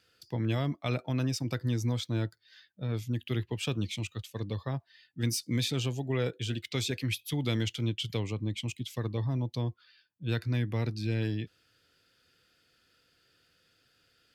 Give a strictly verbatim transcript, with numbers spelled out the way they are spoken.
wspomniałem, ale one nie są tak nieznośne jak w niektórych poprzednich książkach Twardocha, więc myślę, że w ogóle jeżeli ktoś jakimś cudem jeszcze nie czytał żadnej książki Twardocha, no to jak najbardziej